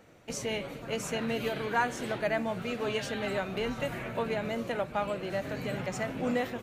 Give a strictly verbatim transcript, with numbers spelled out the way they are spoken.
Ese, ese medio rural, si lo queremos vivo y ese medio ambiente, obviamente los pagos directos tienen que ser un eje